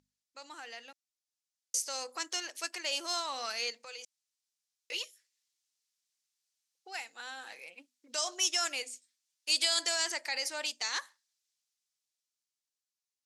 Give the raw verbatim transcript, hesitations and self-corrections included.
Vamos a hablarlo. Esto, ¿cuánto fue que le dijo el policía? Jue madre. Dos millones. ¿Y yo dónde voy a sacar eso ahorita? ¿Ah?